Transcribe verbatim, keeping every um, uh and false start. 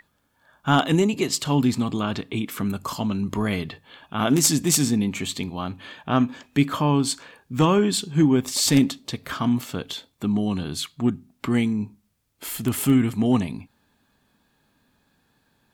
Uh, and then he gets told he's not allowed to eat from the common bread. Uh, and this is this is an interesting one, um, because those who were sent to comfort the mourners would bring f- the food of mourning.